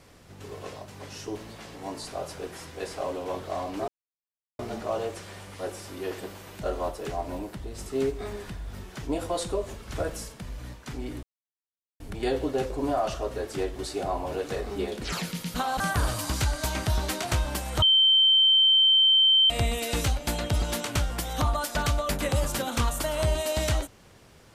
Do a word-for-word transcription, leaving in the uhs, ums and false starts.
Շուտ ոնց ստացվեց այս հալովականը նկարեց, բայց երգը տրված էր անունը Քրիստի։ Մի խոսքով, բայց երկու դեպքում է աշխատեց, երկուսի համար էլ այդ երգը։